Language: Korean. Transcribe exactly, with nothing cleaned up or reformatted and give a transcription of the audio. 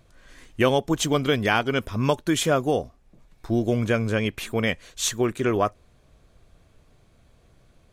영업부 직원들은 야근을 밥 먹듯이 하고 부공장장이 피곤해 시골길을 왔다